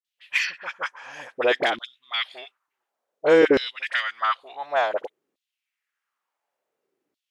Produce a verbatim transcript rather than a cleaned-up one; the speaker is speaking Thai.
บรรยากาศมันมาคุ เออ บรรยากาศมันมาคุมาก ๆ เลย